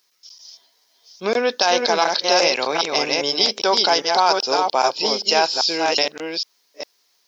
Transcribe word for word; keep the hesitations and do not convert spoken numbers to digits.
Multaj karakteroj en Milito kaj Paco baziĝas sur L.